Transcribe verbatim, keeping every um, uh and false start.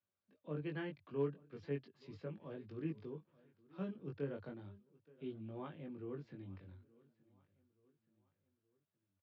Organise ᱠᱞᱳᱰ processed ᱥᱤᱥᱟᱹᱢ oil ᱫᱩᱨᱤᱵᱽ ᱫᱚ ᱦᱟᱹᱱ ᱩᱛᱟᱹᱨ ᱟᱠᱟᱱᱟ, ᱤᱧ ᱱᱚᱣᱟ ᱮᱢ ᱨᱩᱣᱟᱹᱲ ᱥᱟᱹᱱᱟᱹᱧ ᱠᱟᱱᱟ ᱾